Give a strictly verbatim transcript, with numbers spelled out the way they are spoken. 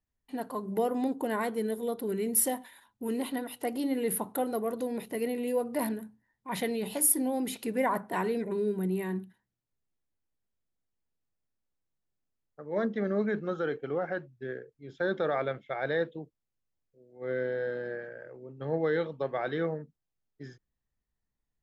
احنا ككبار ممكن عادي نغلط وننسى، وان احنا محتاجين اللي يفكرنا برضه، ومحتاجين اللي يوجهنا عشان يحس ان هو مش كبير على التعليم عموما يعني. طب هو انت من وجهة نظرك الواحد يسيطر على انفعالاته و... وان هو يغضب عليهم